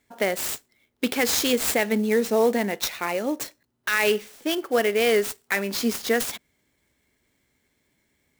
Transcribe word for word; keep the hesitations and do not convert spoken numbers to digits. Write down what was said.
this because she is seven years old and a child. I think what it is, I mean, she's just